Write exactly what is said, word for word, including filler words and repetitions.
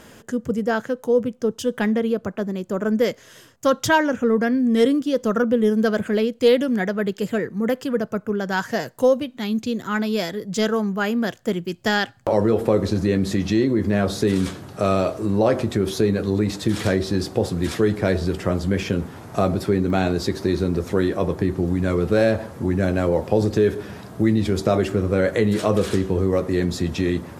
புதிதாக கோவிட் தொற்று கண்டறியப்பட்டதனை தொடர்ந்து தொற்றாளர்களுடன் நெருங்கிய தொடர்பில் இருந்தவர்களை தேடும் நடவடிக்கைகள் முடக்கிவிடப்பட்டுள்ளதாக கோவிட் நைன்டீன் ஆணையர் ஜெரோம் வைமர் தெரிவித்தார். Our real focus is the M C G. We've now seen uh, likely to have seen at least two cases, possibly three cases of transmission uh, between the man in the sixties and the three other people we know are there. We know now are positive. We need to establish whether there are any other people who are at the M C G.